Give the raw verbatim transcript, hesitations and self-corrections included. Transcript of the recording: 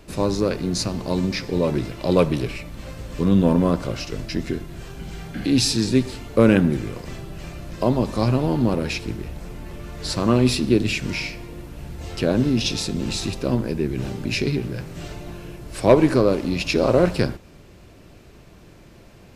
fazla insan almış olabilir, alabilir. Bunu normal karşılıyorum çünkü işsizlik önemli bir olay. Ama Kahramanmaraş gibi sanayisi gelişmiş, kendi işçisini istihdam edebilen bir şehirde fabrikalar işçi ararken